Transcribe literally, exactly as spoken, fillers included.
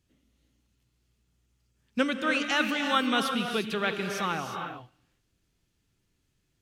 Number three, everyone must be quick to reconcile.